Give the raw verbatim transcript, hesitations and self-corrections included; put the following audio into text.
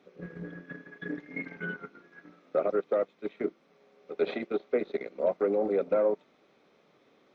The hunter starts to shoot, but the sheep is facing him, offering only a narrow